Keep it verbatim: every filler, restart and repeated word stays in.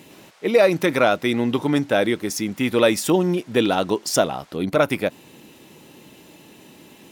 e le ha integrate in un documentario che si intitola I sogni del lago salato. In pratica